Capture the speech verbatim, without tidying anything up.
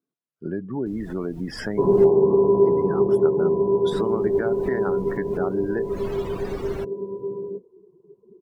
Le due isole di Saint Paul e di Amsterdam sono legate anche dalle